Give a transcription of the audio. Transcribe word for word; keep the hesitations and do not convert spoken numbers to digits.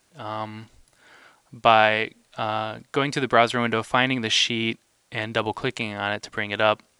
um, by uh, going to the browser window, finding the sheet, and double clicking on it to bring it up.